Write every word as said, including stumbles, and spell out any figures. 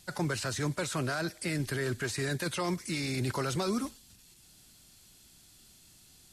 ¿La conversación personal entre el presidente Trump y Nicolás Maduro?